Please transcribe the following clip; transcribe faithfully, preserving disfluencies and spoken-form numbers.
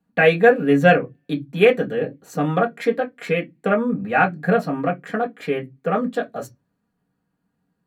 Tiger reserve इत्येतत् संरक्षितक्षेत्रं व्याघ्रसंरक्षणक्षेत्रं च अस्ति।